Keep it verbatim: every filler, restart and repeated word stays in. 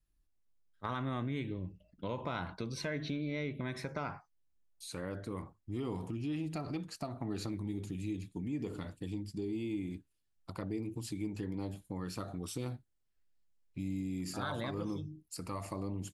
Fala, meu amigo. Opa, tudo certinho? E aí, como é que você tá? Certo. Viu? Outro dia a gente tava. Lembra que você estava conversando comigo outro dia de comida, cara? Que a gente daí acabei não conseguindo terminar de conversar com você. E você Ah, estava lembro falando, sim. você tava falando uns